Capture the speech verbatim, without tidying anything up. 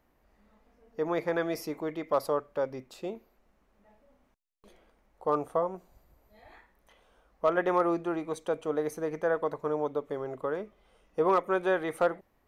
এবং এখানে আমি সিকিউরিটি পাসওয়ার্ডটা দিচ্ছি, কনফার্ম। অলরেডি আমার উইথড্র রিকোয়েস্টটা চলে গেছে, দেখি তারা কতক্ষণের মধ্যে পেমেন্ট করে। এবং আপনারা যারা রেফার